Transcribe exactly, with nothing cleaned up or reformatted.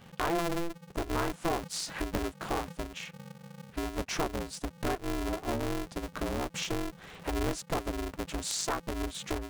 I only that my thoughts had been of Carthage, and of the troubles that Britain were owing to the corruption and misgovernment which are sapping her strength.